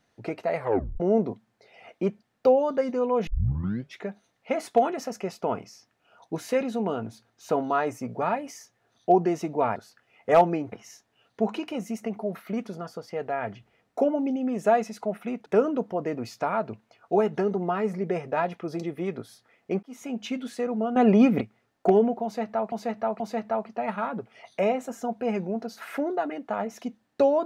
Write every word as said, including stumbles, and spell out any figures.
o que está errado no mundo. E toda ideologia política responde essas questões. Os seres humanos são mais iguais ou desiguais? É aumentar. Por que que existem conflitos na sociedade? Como minimizar esses conflitos? Dando o poder do Estado ou é dando mais liberdade para os indivíduos? Em que sentido o ser humano é livre? Como consertar, consertar, consertar o que está errado? Essas são perguntas fundamentais que todo